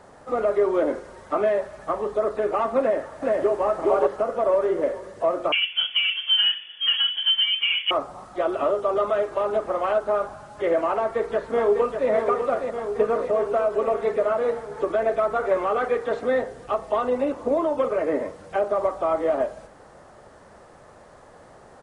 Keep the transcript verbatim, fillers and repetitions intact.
में लगे हुए हैं, हमें हम उस तरफ से गाफिल हैं जो बात हमारे स्तर पर हो रही है। और कि हज़रत अल्लामा इकबाल ने फरमाया था कि हिमालय के चश्मे उबलते हैं कब तक, किधर सोचता है गुलर के किनारे। तो मैंने कहा था कि हिमालय के चश्मे अब पानी नहीं खून उबल रहे हैं, ऐसा वक्त आ गया है।